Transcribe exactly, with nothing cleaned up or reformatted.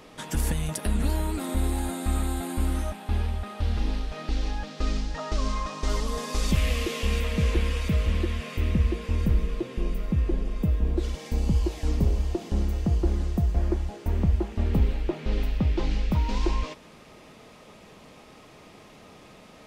The faint aroma.